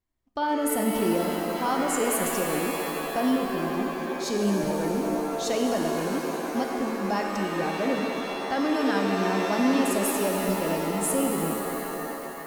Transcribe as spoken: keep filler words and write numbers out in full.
ಅಪಾರ ಸಂಖ್ಯೆಯ ಹಾವಸೆ ಸಸ್ಯಗಳು, ಕಲ್ಲು ಹೂವು, ಶಿಲೀಂಧ್ರಗಳು, ಶೈವಲಗಳು ಮತ್ತು ಬ್ಯಾಕ್ಟೀರಿಯಾಗಳು ತಮಿಳುನಾಡಿನ ವನ್ಯ ಸಸ್ಯ ವಿಧಗಳಲ್ಲಿ ಸೇರಿವೆ.